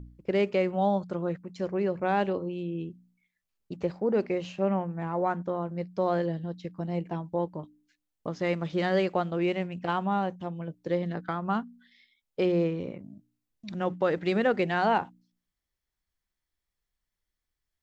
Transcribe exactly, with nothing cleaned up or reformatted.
cree que hay monstruos o escuche ruidos raros y, y te juro que yo no me aguanto dormir todas las noches con él tampoco. O sea, imagínate que cuando viene en mi cama, estamos los tres en la cama, eh, no puede, primero que nada,